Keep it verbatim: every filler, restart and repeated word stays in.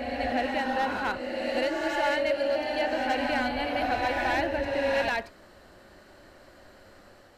घर के अंदर था। नरेंद्र मिश्रा ने विरोध किया तो घर के आंगन में हवाई फायर करते हुए लाठी